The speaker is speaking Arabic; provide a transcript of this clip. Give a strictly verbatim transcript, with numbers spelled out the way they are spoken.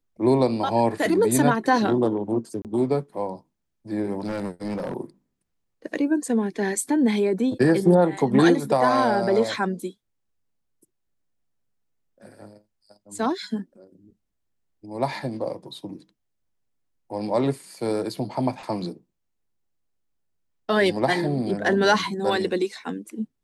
لولا اه النهار في تقريبا جبينك، سمعتها. لولا الورود في خدودك. اه، دي أغنية جميلة أوي. تقريبا سمعتها، استنى، هي دي هي فيها الكوبليه المؤلف بتاعها بليغ بتاع حمدي؟ آه، صح. الملحن بقى تقصدي؟ هو المؤلف آه، اسمه محمد حمزة. اه يبقى ال- الملحن يبقى آه، الملحن هو اللي بليغ. بليغ حمدي.